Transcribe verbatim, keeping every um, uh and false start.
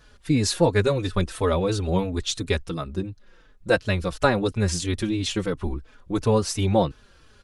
Phileas Fogg had only twenty-four hours more in which to get to London. That length of time was necessary to reach Liverpool with all steam on.